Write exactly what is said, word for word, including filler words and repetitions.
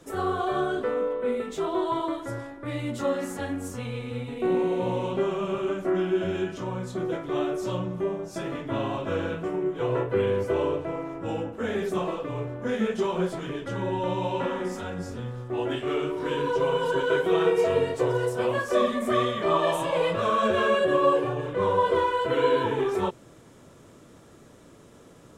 Salute, rejoice, rejoice and sing. All earth rejoice with a gladsome voice, sing hallelujah, praise the Lord, oh praise the Lord. Rejoice, rejoice and sing. All the earth rejoice with a gladsome voice, now sing we hallelujah, praise the Lord.